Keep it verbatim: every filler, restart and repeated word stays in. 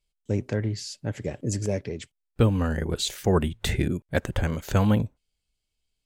late thirties. I forget his exact age. Bill Murray was forty-two at the time of filming.